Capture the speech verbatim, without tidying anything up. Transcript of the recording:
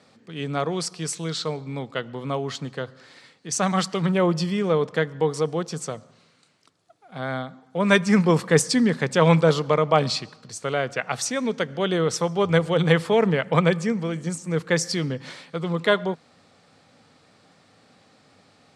и на русский слышал, ну, как бы в наушниках. И самое, что меня удивило, вот как Бог заботится, он один был в костюме, хотя он даже барабанщик, представляете? А все, ну, так более в свободной, вольной форме, он один был единственный в костюме. Я думаю, как бы